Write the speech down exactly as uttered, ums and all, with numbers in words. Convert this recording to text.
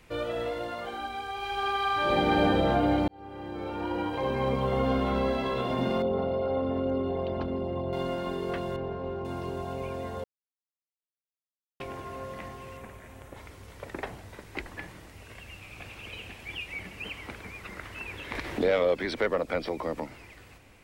Yeah, a piece of paper and a pencil, Corporal.